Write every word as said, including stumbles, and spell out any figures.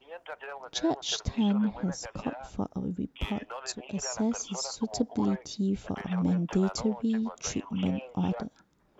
Judge Tan has called for a report to assess his suitability for a mandatory treatment order.